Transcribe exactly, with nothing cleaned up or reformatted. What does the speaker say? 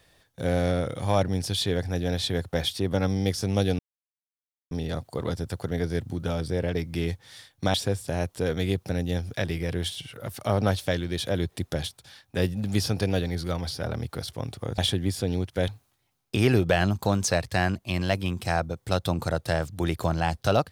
harmincas évek, negyvenes évek Pestjében, ami még szerintem nagyon mi akkor volt, tehát akkor még azért Buda azért eléggé más lesz, tehát még éppen egy ilyen elég erős, a, a nagy fejlődés előtti Pest, de egy, viszont egy nagyon izgalmas szellemi központ volt. Máshogy viszonyult Pest. Élőben, koncerten én leginkább Platon Karatev bulikon láttalak,